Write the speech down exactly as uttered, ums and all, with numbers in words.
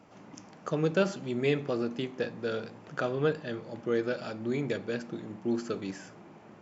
commuters remain positive that the government and operators are doing their best to improve service